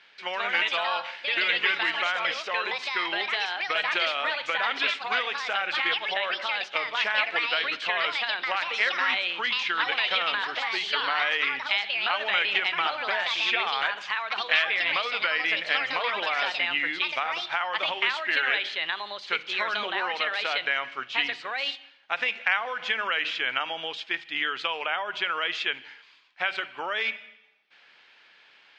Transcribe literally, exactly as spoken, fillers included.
This morning, it's all doing good. We finally started school, but uh, but I'm just real excited to be a part of chapel today because, like every preacher that comes or speaker my age, I want to give my best shot at motivating and mobilizing you by the power of the Holy Spirit to turn the world upside down for Jesus. I think our generation, I'm almost fifty years old, our generation has a great